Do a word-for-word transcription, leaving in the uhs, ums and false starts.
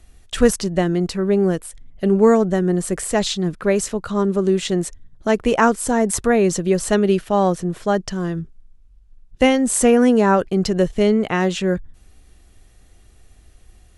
twisted them into ringlets, and whirled them in a succession of graceful convolutions like the outside sprays of Yosemite Falls in flood time. Then, sailing out into the thin azure